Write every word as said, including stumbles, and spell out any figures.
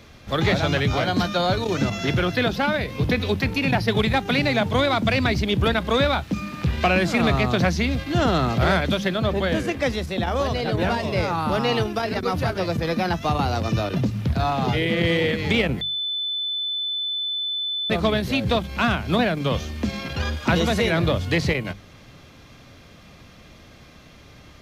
¿Por qué son delincuentes? Habrán matado a algunos. ¿Y pero usted lo sabe? ¿Usted, usted tiene la seguridad plena y la prueba, prema y semiplena prueba para decirme no. que esto es así? No. Ah, entonces no nos puede. Entonces cállese la boca. Ponele un balde, no. ponele un balde a Mafato que se le caen las pavadas cuando habla. Ah, eh, bien. De jovencitos. Ah, no eran dos. Ah, yo pensé que eran dos. Decena.